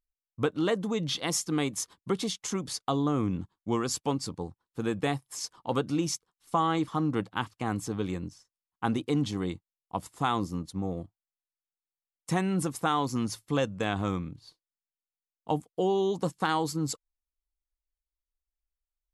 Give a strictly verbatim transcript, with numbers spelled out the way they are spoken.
But Ledwidge estimates British troops alone were responsible for the deaths of at least five hundred Afghan civilians and the injury of thousands more. Tens of thousands fled their homes. Of all the thousands